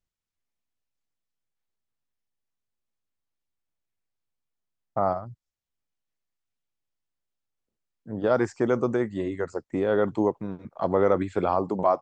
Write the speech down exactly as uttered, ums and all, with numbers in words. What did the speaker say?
हाँ यार, इसके लिए तो देख यही कर सकती है। अगर तू अपन अब अगर अभी फिलहाल तू बात